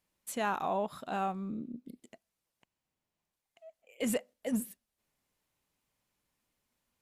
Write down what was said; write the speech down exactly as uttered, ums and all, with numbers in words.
ist ja auch, ähm, es, es,